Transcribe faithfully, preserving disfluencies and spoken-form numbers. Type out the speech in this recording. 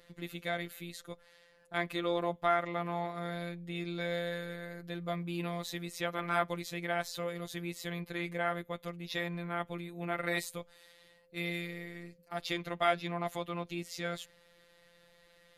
semplificare il fisco. Anche loro parlano eh, del, del bambino seviziato a Napoli, sei grasso, e lo seviziano in tre, grave, quattordicenne, Napoli, un arresto. E a centropagina una fotonotizia